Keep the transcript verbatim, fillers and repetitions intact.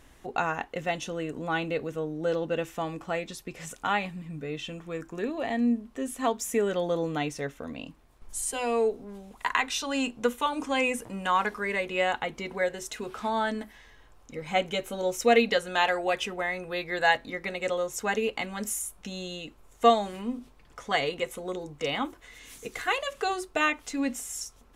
uh, eventually lined it with a little bit of foam clay just because I am impatient with glue, and this helps seal it a little nicer for me. So actually the foam clay is not a great idea. I did wear this to a con. Your head gets a little sweaty, doesn't matter what you're wearing, wig or that, you're gonna get a little sweaty, and once the foam clay gets a little damp, it kind of goes back to its